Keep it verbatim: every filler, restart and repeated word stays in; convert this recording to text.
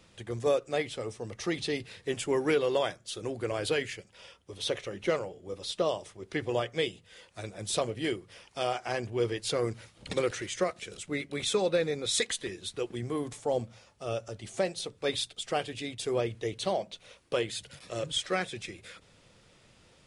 to convert NATO from a treaty into a real alliance, an organisation with a Secretary-General, with a staff, with people like me and, and some of you, uh, and with its own military structures. We, we saw then in the sixties that we moved from uh, a defence-based strategy to a détente-based uh, strategy.